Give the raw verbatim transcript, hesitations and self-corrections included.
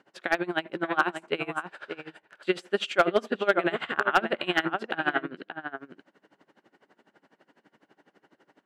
describing, like, in the last like, days, last days, just the struggles people are going to have, and um, um,